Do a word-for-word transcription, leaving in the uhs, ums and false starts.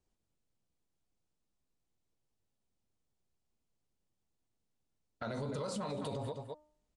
انا كنت بسمع مقتطفات